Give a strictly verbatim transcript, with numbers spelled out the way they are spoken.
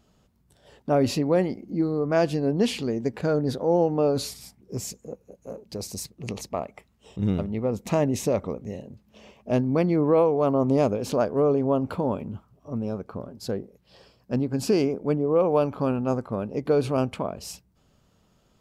Now you see, when you imagine initially the cone is almost uh, just a little spike. Mm-hmm. I mean, you've got a tiny circle at the end. And when you roll one on the other, it's like rolling one coin on the other coin. So, and you can see when you roll one coin on another coin, it goes around twice.